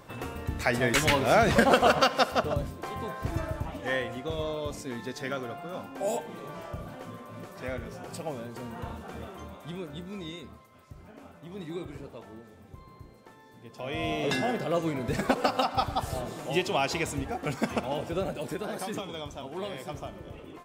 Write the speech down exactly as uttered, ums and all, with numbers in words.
달려 있습니다. 네, 이것을 이제 제가 그렸고요. 어? 제가 그렸어요. 잠깐만요. 이분 이분이 이분이 이걸 그리셨다고. 이게 저희 아, 사람이 달라 보이는데. 아, 이제 좀 아시겠습니까? 어, 대단하다. 어, 대단하시네. 감사합니다. 감사합니다. 아, 올라갔어요. 네, 감사합니다.